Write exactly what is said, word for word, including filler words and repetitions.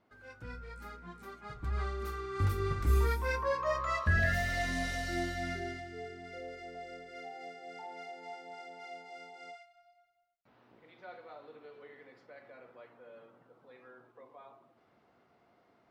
Can you talk about a little bit what you're going to expect out of like the, the flavor profile?